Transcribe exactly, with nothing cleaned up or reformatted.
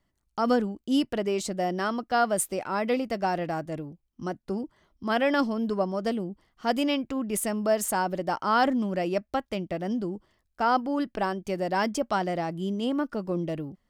ಅವರು ಈ ಪ್ರದೇಶದ ನಾಮಕಾವಸ್ತೆ ಆಡಳಿತಗಾರರಾದರು ಮತ್ತು ಮರಣಹೊಂದುವ ಮೊದಲು ಹದಿನೆಂಟು ಡಿಸೆಂಬರ್ ಸಾವಿರದ ಆರುನೂರ ಎಪ್ಪತ್ತೆಂಟರಂದು ಕಾಬೂಲ್ ಪ್ರಾಂತ್ಯದ ರಾಜ್ಯಪಾಲರಾಗಿ ನೇಮಕಗೊಂಡರು.